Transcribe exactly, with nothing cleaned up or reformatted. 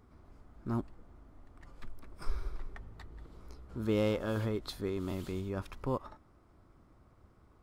No. V A O H V maybe you have to put.